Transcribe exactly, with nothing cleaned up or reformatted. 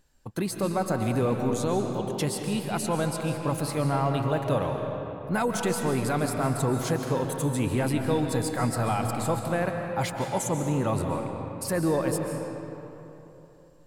tristodvadsať videokurzov od českých a slovenských profesionálnych lektorov. Naučte svojich zamestnancov všetko od cudzích jazykov cez kancelársky softvér až po osobný rozvoj. Seduo es